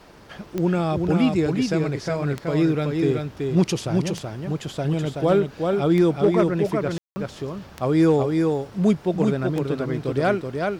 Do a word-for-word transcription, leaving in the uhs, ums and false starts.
una, una política, política que se ha manejado en el país durante, durante muchos años, muchos años, muchos años muchos en, el cual, en el cual ha habido poca, ha habido planificación, poca planificación, ha habido, ha habido muy poco muy ordenamiento, poco ordenamiento territorial, territorial